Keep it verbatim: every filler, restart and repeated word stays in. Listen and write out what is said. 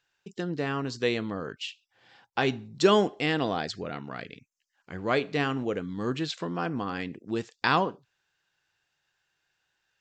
write them down as they emerge. I don't analyze what I'm writing. I write down what emerges from my mind without